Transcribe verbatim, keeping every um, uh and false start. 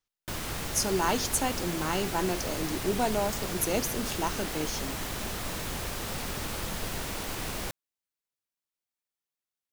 Zur Laichzeit im Mai wandert er in die Oberläufe und selbst in flache Bäche.